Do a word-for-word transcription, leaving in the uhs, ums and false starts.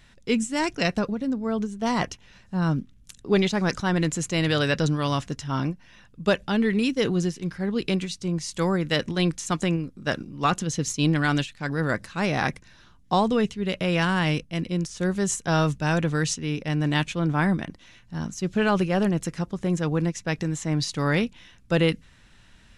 Exactly. I thought, what in the world is that? Um, when you're talking about climate and sustainability, that doesn't roll off the tongue. But underneath it was this incredibly interesting story that linked something that lots of us have seen around the Chicago River, a kayak, all the way through to A I and in service of biodiversity and the natural environment. Uh, so you put it all together, and it's a couple things I wouldn't expect in the same story, but it